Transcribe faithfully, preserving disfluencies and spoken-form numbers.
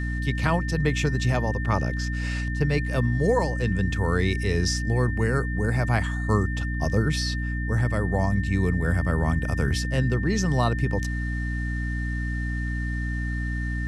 you count and make sure that you have all the products. To make a moral inventory is, Lord, where where have I hurt others? Where have I wronged you, and where have I wronged others? And the reason a lot of people... T-